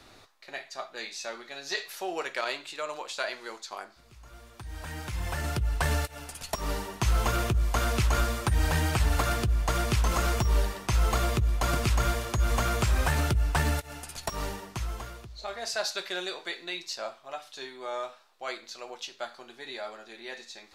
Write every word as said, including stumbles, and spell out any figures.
connect up these. So we're going to zip forward again because you don't want to watch that in real time. So I guess that's looking a little bit neater. I'll have to uh, wait until I watch it back on the video when I do the editing.